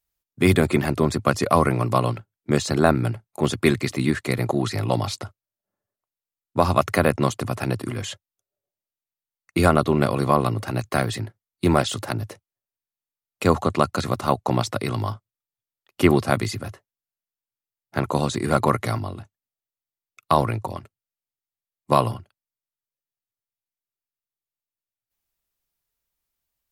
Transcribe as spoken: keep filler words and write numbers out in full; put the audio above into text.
Vihdoinkin hän tunsi paitsi auringonvalon, myös sen lämmön, kun se pilkisti jyhkeiden kuusien lomasta. Vahvat kädet nostivat hänet ylös. Ihana tunne oli vallannut hänet täysin, imaissut hänet. Keuhkot lakkasivat haukkomasta ilmaa. Kivut hävisivät. Hän kohosi yhä korkeammalle. Aurinkoon. Valoon.